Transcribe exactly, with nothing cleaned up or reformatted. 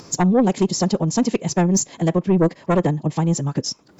are more likely to center on scientific experiments and laboratory work rather than on finance and markets.